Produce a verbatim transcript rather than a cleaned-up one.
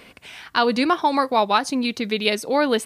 I would do my homework while watching YouTube videos or listening